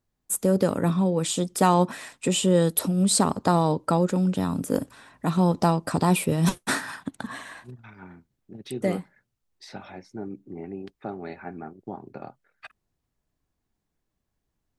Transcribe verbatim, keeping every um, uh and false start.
Studio，然后我是教就是从小到高中这样子，然后到考大学。啊，那这个对。小孩子的年龄范围还蛮广的。